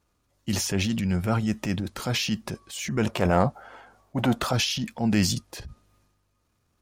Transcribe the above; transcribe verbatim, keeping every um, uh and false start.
Il s'agit d'une variété de trachyte subalcalin ou de trachyandésite.